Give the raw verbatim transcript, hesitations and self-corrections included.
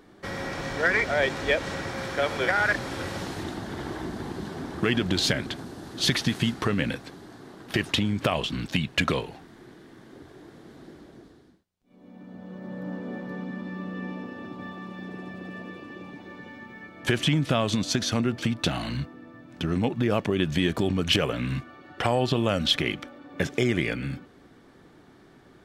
Ready? All right, yep. Come loose. Got it. Rate of descent, sixty feet per minute. fifteen thousand feet to go. fifteen thousand six hundred feet down, the remotely operated vehicle Magellan prowls a landscape as alien